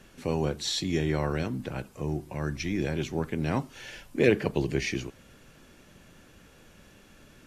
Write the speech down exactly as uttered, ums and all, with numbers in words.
info at carm dot org. That is working now. We had a couple of issues with